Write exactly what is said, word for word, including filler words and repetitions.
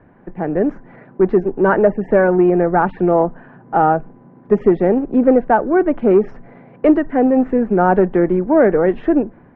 independence, which is not necessarily an irrational uh, decision. Even if that were the case, independence is not a dirty word, or it shouldn't